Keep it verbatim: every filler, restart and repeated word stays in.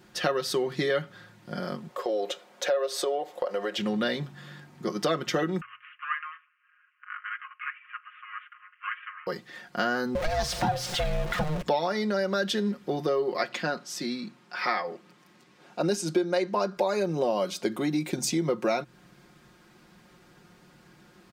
pterosaur here, um, called Pterosaur, quite an original name. We've got the Dimetrodon, and we're supposed to combine, I imagine, although I can't see how. And this has been made by By and Large, the greedy consumer brand.